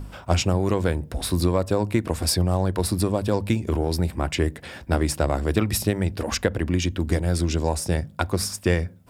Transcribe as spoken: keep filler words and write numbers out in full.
až na úroveň posudzovateľky, profesionálnej posudzovateľky rôznych mačiek na výstavách. Vedeli by ste mi troška priblížiť tú genézu, že vlastne ako ste